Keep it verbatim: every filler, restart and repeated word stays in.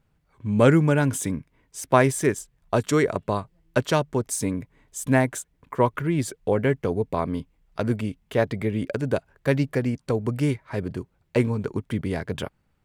ꯃꯔꯨ ꯃꯔꯥꯡꯁꯤꯡ, ꯁ꯭ꯄꯥꯏꯁꯦꯁ, ꯑꯆꯣꯏ ꯑꯄꯥ, ꯑꯆꯥꯄꯣꯠꯁꯤꯡ, ꯁ꯭ꯅꯦꯛꯁ, ꯀ꯭ꯔꯣꯀꯔꯤꯁ ꯑꯣꯔꯗꯔ ꯇꯧꯕ ꯄꯥꯝꯃꯤ, ꯑꯗꯨꯒꯤ ꯀꯦꯇꯒꯔꯤ ꯑꯗꯨꯗ ꯀꯔꯤ ꯀꯔꯤ ꯇꯧꯕꯒꯦ ꯍꯥꯏꯕꯗꯨ ꯑꯩꯉꯣꯟꯗ ꯎꯠꯄꯤꯕ ꯌꯥꯒꯗ꯭ꯔꯥ?